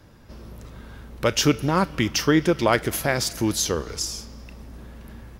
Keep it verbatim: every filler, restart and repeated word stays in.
but should not be treated like a fast food service.